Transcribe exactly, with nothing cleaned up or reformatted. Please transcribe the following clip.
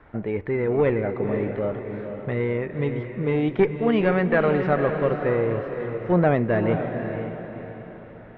que estoy de huelga como editor. Me, me, me dediqué únicamente a realizar los cortes fundamentales.